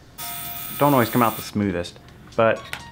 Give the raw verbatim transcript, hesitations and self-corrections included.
don't always come out the smoothest, but